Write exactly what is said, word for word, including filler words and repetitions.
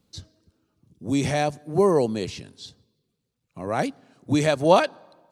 we have world missions. All right? We have what?